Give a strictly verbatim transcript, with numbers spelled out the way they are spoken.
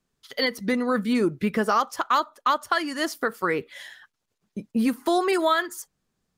and it's been reviewed, because I'll t- I'll I'll tell you this for free. You fool me once,